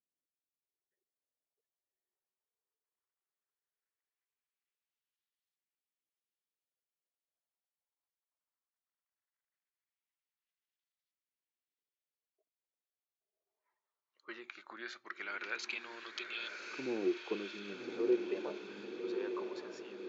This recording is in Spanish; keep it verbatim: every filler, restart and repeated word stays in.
Oye, qué curioso, porque la verdad es que no, no tenía como conocimiento sobre el tema, no sabía cómo se hacía.